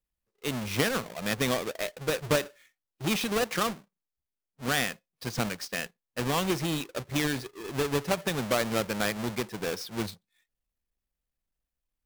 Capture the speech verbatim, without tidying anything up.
in general. I mean, I think, but but he should let Trump rant to some extent, as long as he appears. The, the tough thing with Biden throughout the night, and we'll get to this, was